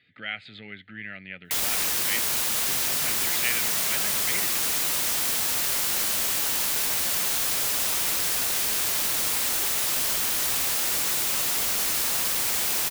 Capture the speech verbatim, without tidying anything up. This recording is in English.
grass is always greener on the other side, right? So sometimes you're standing there, I never made it.